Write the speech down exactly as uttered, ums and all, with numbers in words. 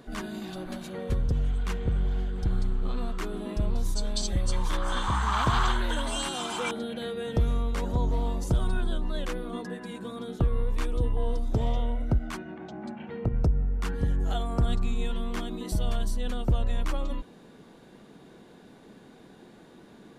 In a fucking problem.